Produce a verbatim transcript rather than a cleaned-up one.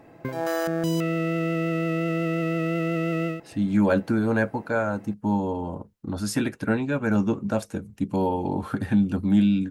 Sí, yo igual tuve una época tipo, no sé si electrónica, pero du- dubstep, tipo el